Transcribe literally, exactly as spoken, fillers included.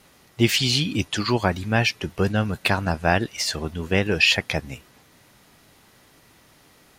L'effigie est toujours à l'image de bonhomme carnaval et se renouvelle chaque année.